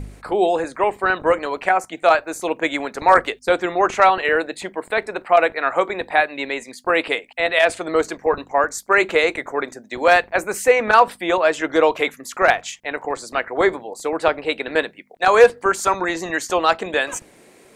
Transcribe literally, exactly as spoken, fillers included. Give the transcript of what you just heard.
Cool, his girlfriend Brooke Nowakowski thought this little piggy went to market. So through more trial and error, the two perfected the product and are hoping to patent the amazing spray cake. And as for the most important part, spray cake, according to the duet, has the same mouthfeel as your good old cake from scratch. And of course it's microwavable, so we're talking cake in a minute, people. Now if, for some reason, you're still not convinced,